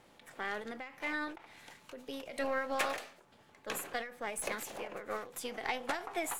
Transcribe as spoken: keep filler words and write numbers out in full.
cloud in the background would be adorable. Those butterfly stamps would be adorable too. But I love this